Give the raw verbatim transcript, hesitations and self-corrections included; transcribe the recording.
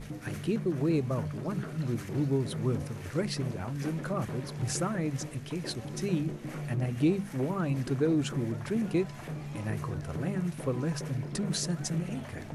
I gave away about one hundred rubles worth of dressing gowns and carpets, besides a case of tea, and I gave wine to those who would drink it, and I got the land for less than two cents an acre.